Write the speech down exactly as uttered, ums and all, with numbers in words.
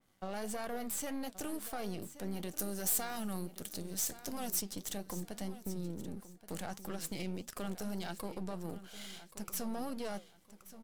ale zároveň se netroufají úplně do toho zasáhnout, protože se k tomu necítí třeba kompetentní, v pořádku vlastně i mít kolem toho nějakou obavu. Tak co mohou dělat